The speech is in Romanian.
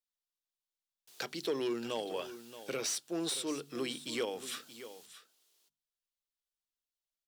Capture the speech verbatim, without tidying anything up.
Capitolul nouă. Răspunsul lui Iov.